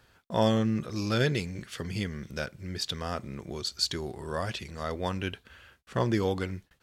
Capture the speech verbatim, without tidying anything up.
On learning from him that Mister Martin was still writing, I wandered from the organ